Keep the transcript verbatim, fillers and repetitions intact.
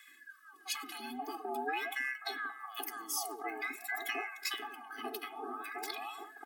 Jacqueline, Rick, and Nicholas were not together.